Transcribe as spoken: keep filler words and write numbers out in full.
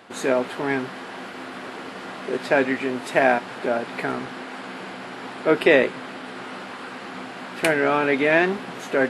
Cell twin. That's hydrogen tap dot com. Okay. Turn it on again. Start